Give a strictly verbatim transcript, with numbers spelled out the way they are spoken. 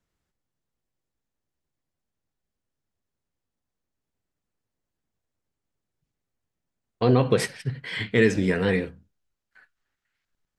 Oh, no, pues eres millonario.